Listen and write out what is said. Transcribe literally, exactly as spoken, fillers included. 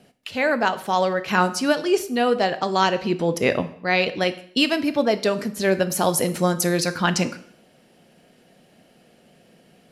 care about follower counts, you at least know that a lot of people do, right? Like even people that don't consider themselves influencers or content